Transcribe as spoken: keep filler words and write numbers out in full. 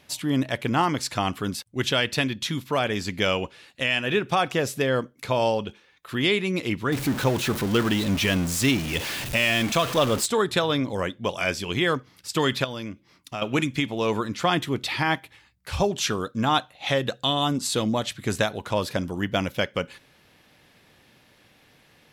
Austrian Economics Conference, which I attended two Fridays ago. And I did a podcast there called Creating a Breakthrough Culture for Liberty in Gen Z, and talked a lot about storytelling, or, well, as you'll hear, storytelling, uh, winning people over, and trying to attack culture, not head on so much, because that will cause kind of a rebound effect, but